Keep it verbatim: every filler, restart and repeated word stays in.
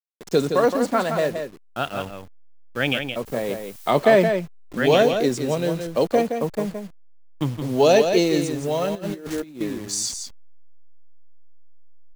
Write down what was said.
Because the first one's kind of heavy. Uh oh. Bring it. Okay. Okay. Bring what it. is one of okay okay. okay. What, what is one of your fears?